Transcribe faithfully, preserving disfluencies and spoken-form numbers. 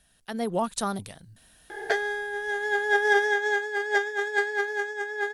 And they walked on again.